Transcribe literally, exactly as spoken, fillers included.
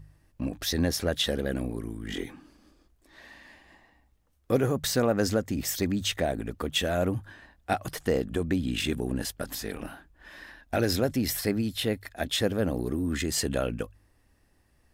mu přinesla červenou růži. Odhopsala ve zlatých střevíčkách do kočáru a od té doby ji živou nespatřil. Ale zlatý střevíček a červenou růži si dal do